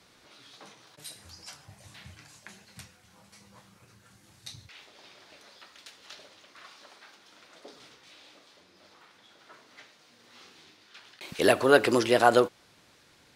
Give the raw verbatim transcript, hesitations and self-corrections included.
El acuerdo que hemos llegado